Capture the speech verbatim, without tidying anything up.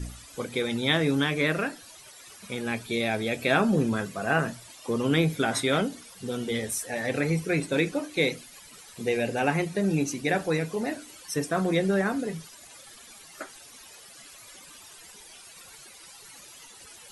porque venía de una guerra en la que había quedado muy mal parada, con una inflación donde hay registros históricos que de verdad la gente ni siquiera podía comer, se estaba muriendo de hambre.